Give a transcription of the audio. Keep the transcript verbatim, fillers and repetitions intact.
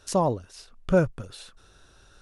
solace, purpose.